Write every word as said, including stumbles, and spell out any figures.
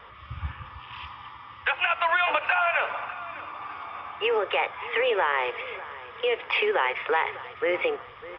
That's not the real Madonna. You will get three lives. You have two lives left. Losing